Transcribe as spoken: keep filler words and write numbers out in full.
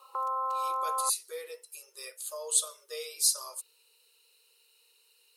He participated in the Thousand Days of